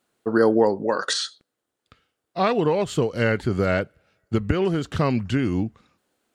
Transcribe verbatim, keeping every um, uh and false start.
the real world works. I would also add to that, the bill has come due.